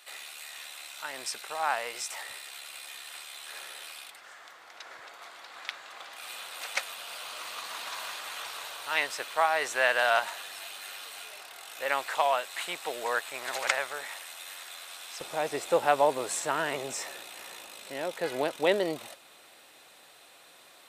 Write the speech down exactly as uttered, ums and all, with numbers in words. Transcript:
I am surprised I am surprised that uh, they don't call it people working or whatever. Surprised they still have all those signs, you know, because w women